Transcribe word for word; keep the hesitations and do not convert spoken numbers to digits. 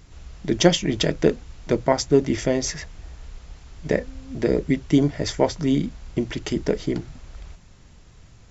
the judge rejected the pastor's defence that the victim has falsely implicated him